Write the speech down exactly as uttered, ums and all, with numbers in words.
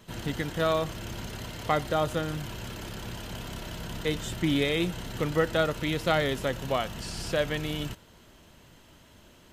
You can tell five thousand H P A. Convert that to P S I is like what? seventy